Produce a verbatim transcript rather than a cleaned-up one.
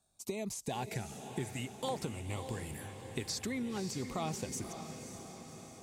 Stamps dot com is the ultimate no-brainer. It streamlines your processes